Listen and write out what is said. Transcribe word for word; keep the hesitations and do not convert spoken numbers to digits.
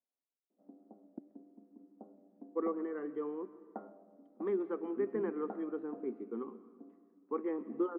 Por lo general yo me gusta como que tener los libros en físico, ¿no? Porque durante